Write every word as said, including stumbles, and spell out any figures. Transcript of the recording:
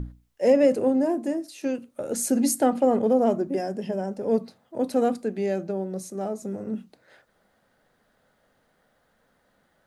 Evet, o nerede? Şu e, Sırbistan falan oralarda bir yerde herhalde. O, o tarafta bir yerde olması lazım onun.